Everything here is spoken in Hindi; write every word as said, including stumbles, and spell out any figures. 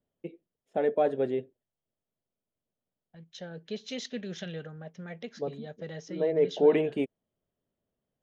साढ़े पाँच बजे। अच्छा, किस चीज की ट्यूशन ले रहे हो, मैथमेटिक्स की या फिर ऐसे ही नहीं नहीं इंग्लिश कोडिंग वगैरह? की।